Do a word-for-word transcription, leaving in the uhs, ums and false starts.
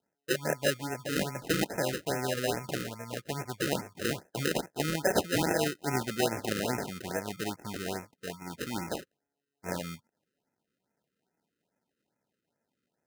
It might be a balloon to the transfer of land to one, and I think it's a balloon. I mean, that's why it is a great generation, because everybody can go W P. Um,